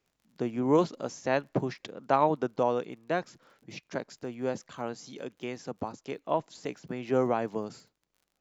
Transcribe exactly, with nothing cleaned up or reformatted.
The euro's ascent pushed down the dollar index, which tracks the U S currency against a basket of six major rivals.